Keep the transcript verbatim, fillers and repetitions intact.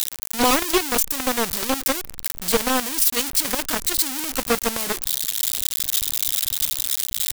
మాంద్యం వస్తుందనే భయంతో జనాలు స్వేచ్ఛగా ఖర్చు చేయలేకపోతున్నారు.